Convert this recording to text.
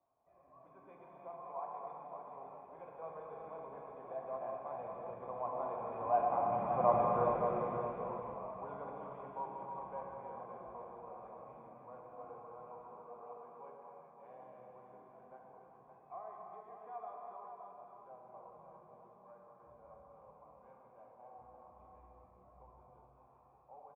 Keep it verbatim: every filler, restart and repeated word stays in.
We just can't get some something so I can get some fun. So we're going to celebrate this win, but we have to get back on that Sunday because we don't want Sunday to be the last time we put on this drill. So uh, we're just going to keep being focused and come back to be eliminated for uh, next team, last play of the N L C or else they play, and we're just going to get back to it. All right, give your shout out, Joe. Uh, big shout out to my organization, Super Spragger. Big shout out to my family back home, my teammates, my coaches, just always.